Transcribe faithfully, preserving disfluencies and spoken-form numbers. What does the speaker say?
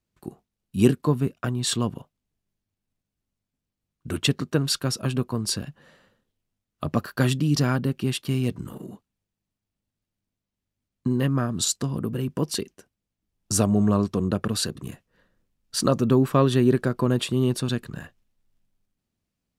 Jirkovi ani slovo. Dočetl ten vzkaz až do konce a pak každý řádek ještě jednou. Nemám z toho dobrý pocit, zamumlal Tonda prosebně. Snad doufal, že Jirka konečně něco řekne.